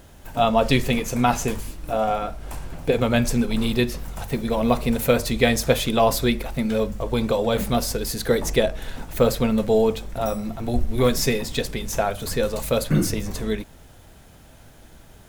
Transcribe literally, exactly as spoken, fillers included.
Um, I do think it's a massive uh, bit of momentum that we needed. I think we got unlucky in the first two games, especially last week. I think the, a win got away from us, so this is great to get a first win on the board. Um, and we'll, we won't see it as just being Savage. We'll see it as our first win of the season to really